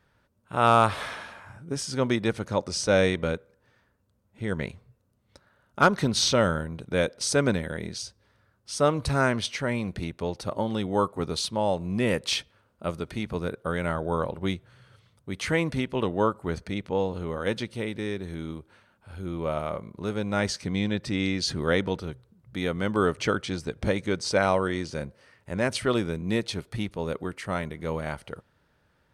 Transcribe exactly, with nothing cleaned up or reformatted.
Uh, this is going to be difficult to say, but hear me. I'm concerned that seminaries sometimes train people to only work with a small niche of the people that are in our world. We we train people to work with people who are educated, who who um, live in nice communities, who are able to be a member of churches that pay good salaries, and, and that's really the niche of people that we're trying to go after.